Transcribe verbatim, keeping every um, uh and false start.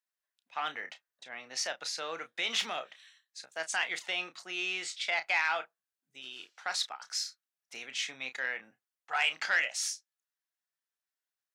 pondered during this episode of Binge Mode. So if that's not your thing, please check out the press box. David Shoemaker and Bryan Curtis.